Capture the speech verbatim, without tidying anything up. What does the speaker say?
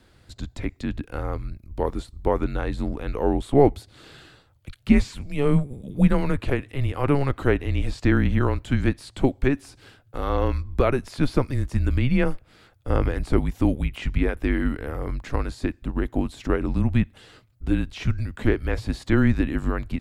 detected um, by the by the nasal and oral swabs. I guess, you know, we don't want to create any. I don't want to create any hysteria here on Two Vets Talk Pets, um, but it's just something that's in the media, um, and so we thought we should be out there um, trying to set the record straight a little bit. That it shouldn't create mass hysteria. That everyone gets